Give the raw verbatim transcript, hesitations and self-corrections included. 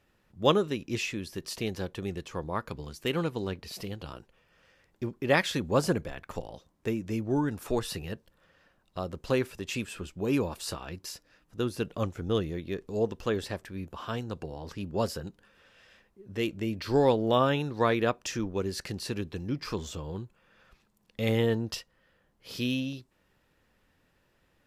One of the issues that stands out to me that's remarkable is they don't have a leg to stand on. It, it actually wasn't a bad call. They they were enforcing it. Uh, the play for the Chiefs was way off sides. For those that are unfamiliar, you, all the players have to be behind the ball. He wasn't. They they draw a line right up to what is considered the neutral zone, and he